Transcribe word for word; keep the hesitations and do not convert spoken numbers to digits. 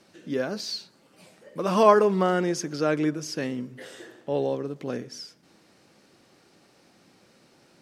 Yes. But the heart of man is exactly the same all over the place.